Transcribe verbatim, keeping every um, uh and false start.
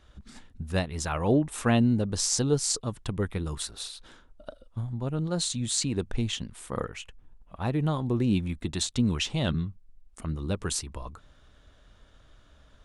That is our old friend, the bacillus of tuberculosis. Uh, but unless you see the patient first, I do not believe you could distinguish him from the leprosy bug.